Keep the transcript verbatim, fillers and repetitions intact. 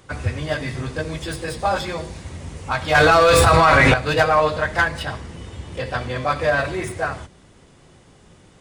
Que niñas disfruten mucho este espacio. Aquí al lado estamos arreglando ya la otra cancha, que también va a quedar lista.